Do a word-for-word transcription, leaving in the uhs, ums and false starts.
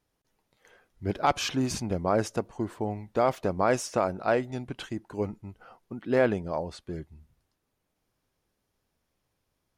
Mit Abschließen der Meisterprüfung darf der Meister einen eigenen Betrieb gründen und Lehrlinge ausbilden.